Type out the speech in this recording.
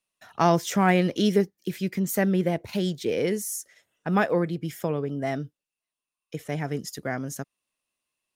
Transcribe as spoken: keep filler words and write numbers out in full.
I'll try and either, if you can send me their pages, I might already be following them if they have Instagram and stuff.